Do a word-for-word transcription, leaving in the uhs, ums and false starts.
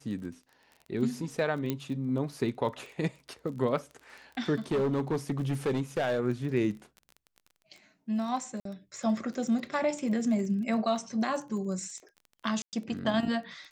parecidas. Eu, sinceramente, não sei qual que, é que eu gosto, porque eu não consigo diferenciar elas direito. Nossa, são frutas muito parecidas mesmo. Eu gosto das duas. Acho que pitanga hum.